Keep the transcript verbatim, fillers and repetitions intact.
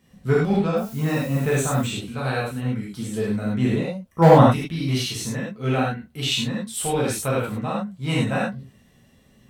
Ve burada yine enteresan bir şekilde hayatının en büyük gizlerinden biri romantik bir ilişkisinin, ölen eşinin Solaris tarafından yeniden